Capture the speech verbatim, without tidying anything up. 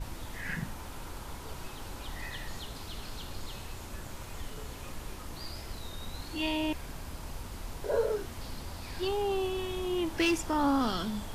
Yay! Yay! Baseball!